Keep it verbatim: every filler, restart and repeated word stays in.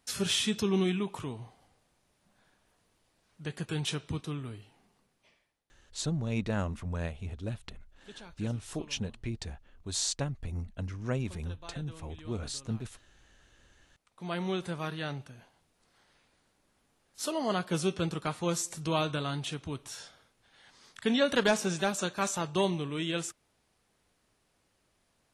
sfârșitul unui lucru decât începutul lui. Some way down from where he had left him, the unfortunate Peter was stamping and raving tenfold worse than before. Cu mai multe variante. Solomon a căzut pentru că a fost dual de la început. Când el trebuia să zidească casa Domnului, el